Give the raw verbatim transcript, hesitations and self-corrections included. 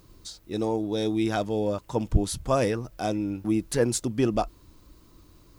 you know, where we have our compost pile and we tend to build back